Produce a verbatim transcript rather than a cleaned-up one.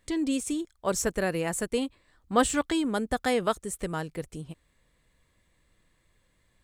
Washington D C اور سترہ ریاستیں مشرقی منطقۂ وقت استعمال کرتی ہیں۔